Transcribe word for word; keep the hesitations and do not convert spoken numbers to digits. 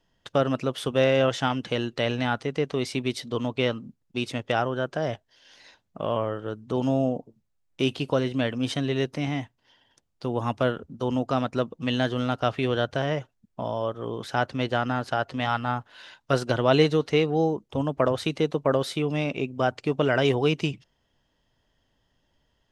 पर मतलब सुबह और शाम टहल टहलने आते थे, तो इसी बीच दोनों के बीच में प्यार हो जाता है। और दोनों एक ही कॉलेज में एडमिशन ले लेते हैं। तो वहाँ पर दोनों का मतलब मिलना जुलना काफ़ी हो जाता है। और साथ में जाना, साथ में आना। बस घर वाले जो थे वो दोनों पड़ोसी थे, तो पड़ोसियों में एक बात के ऊपर लड़ाई हो गई थी।